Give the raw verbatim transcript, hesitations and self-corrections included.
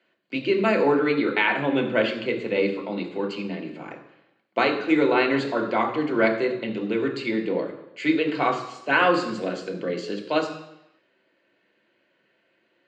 Begin by ordering your at-home impression kit today for only fourteen ninety-five. Bite Clear aligners are doctor-directed and delivered to your door. Treatment costs thousands less than braces, plus